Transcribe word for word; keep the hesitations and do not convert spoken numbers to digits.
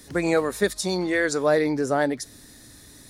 bringing over fifteen years of lighting design experience